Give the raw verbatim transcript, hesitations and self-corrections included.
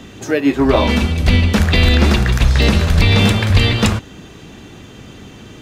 It's ready to roll.